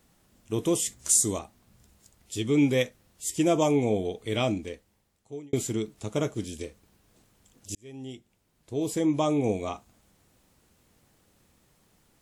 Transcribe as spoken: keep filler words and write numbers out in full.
ロトシックスは自分で好きな番号を選んで購入する宝くじで、事前に当選番号が